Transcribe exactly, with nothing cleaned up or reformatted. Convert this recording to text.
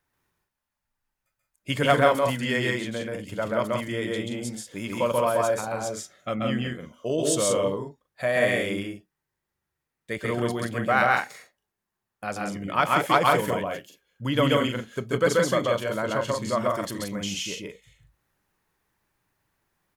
He could he have enough D V A genetic, he could have enough D V A genes that he qualifies as a mutant. Also, hey, they could always bring him back as a mutant. I feel, I feel like we don't, we don't even... The, the best thing about Jeff Belanger is he doesn't have to explain shit.